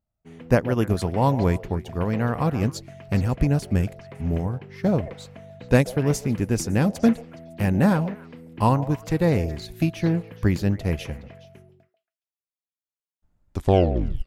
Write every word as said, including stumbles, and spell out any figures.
That really goes a long way towards growing our audience and helping us make more shows. Thanks for listening to this announcement, and now, on with today's feature presentation. The phone.